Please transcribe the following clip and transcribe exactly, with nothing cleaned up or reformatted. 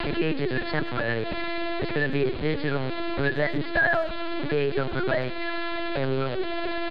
Engages are temporary. It's going to be a digital revenge style engage overlay and